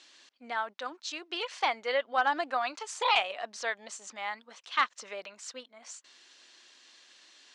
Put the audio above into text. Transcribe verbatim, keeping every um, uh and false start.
"Now don't you be offended at what I'm a-going to say," observed Missus Mann with captivating sweetness.